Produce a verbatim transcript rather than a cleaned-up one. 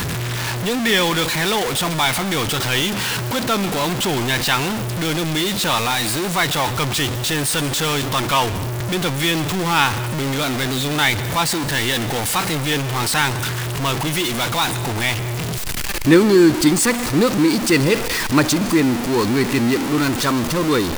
Những điều được hé lộ trong bài phát biểu cho thấy quyết tâm của ông chủ Nhà Trắng đưa nước Mỹ trở lại giữ vai trò cầm trịch trên sân chơi toàn cầu. Biên tập viên Thu Hà bình luận về nội dung này qua sự thể hiện của phát thanh viên Hoàng Sang. Mời quý vị và các bạn cùng nghe. Nếu như chính sách nước Mỹ trên hết mà chính quyền của người tiền nhiệm Donald Trump theo đuổi